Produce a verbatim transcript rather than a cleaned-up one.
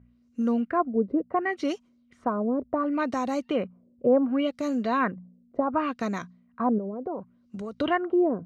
ᱱᱚᱝᱠᱟ ᱵᱩᱡᱷᱟᱹᱜ ᱠᱟᱱᱟ ᱡᱮ ᱥᱟᱶᱟᱨ ᱛᱟᱞᱢᱟ ᱫᱟᱨᱟᱭᱛᱮ ᱮᱢ ᱦᱩᱭ ᱟᱠᱟᱱ ᱨᱟᱱ ᱪᱟᱵᱟ ᱟᱠᱟᱱᱟ ᱟᱨ ᱱᱚᱶᱟ ᱫᱚ ᱵᱚᱛᱚᱨᱟᱱ ᱜᱮᱭᱟ ᱾